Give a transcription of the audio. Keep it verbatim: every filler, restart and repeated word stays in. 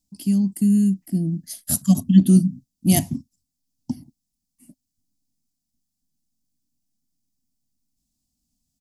aquele que, que recorre para tudo. Yeah.